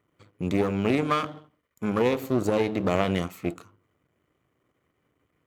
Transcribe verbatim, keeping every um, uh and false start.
ndio mlima mrefu zaidi barani Afrika.